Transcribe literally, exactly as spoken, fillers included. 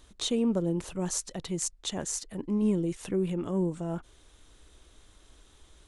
Chamberlain thrust at his chest and nearly threw him over.